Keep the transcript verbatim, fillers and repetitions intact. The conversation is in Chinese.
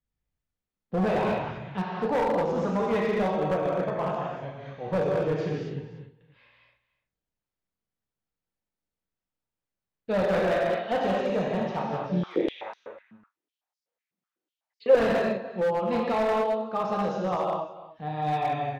不会啊，啊不过我是什么乐器都不会，我没有办法，我会什么乐器？对对对，而且是一个很巧的机缘。因为我念高高三的时候，呃，